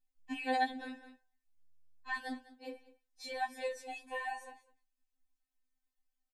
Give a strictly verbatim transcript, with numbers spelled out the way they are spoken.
Tira a fez em casa.